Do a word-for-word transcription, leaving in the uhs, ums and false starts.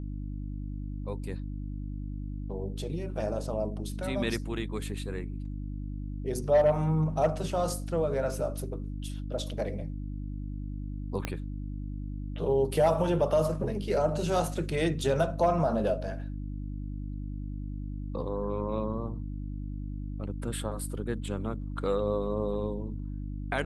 Okay. तो चलिए पहला सवाल पूछते हैं जी, हम मेरी आपसे। पूरी कोशिश रहेगी। इस बार हम अर्थशास्त्र वगैरह से आपसे कुछ प्रश्न करेंगे। ओके। तो क्या आप मुझे बता सकते हैं कि अर्थशास्त्र के जनक कौन माने जाते हैं? अ, अर्थशास्त्र के जनक